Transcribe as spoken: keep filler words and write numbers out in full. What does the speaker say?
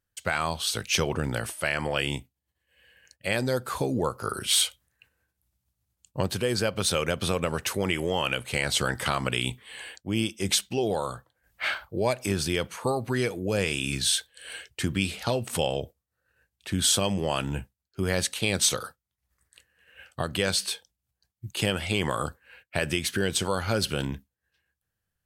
spouse, their children, their family, and their coworkers. On today's episode, episode number twenty-one of Cancer and Comedy, we explore what is the appropriate ways to be helpful to someone who has cancer. Our guest, Kim Hamer, had the experience of her husband